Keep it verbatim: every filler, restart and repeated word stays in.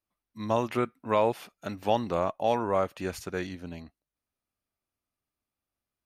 Mildred, Ralph, and Wanda all arrived yesterday evening.